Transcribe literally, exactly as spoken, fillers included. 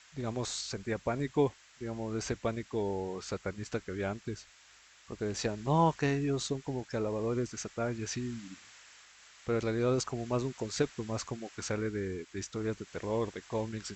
digamos, sentía pánico, digamos, de ese pánico satanista que había antes, porque decían, no, que ellos son como que alabadores de Satán y así, pero en realidad es como más un concepto, más como que sale de, de historias de terror, de cómics,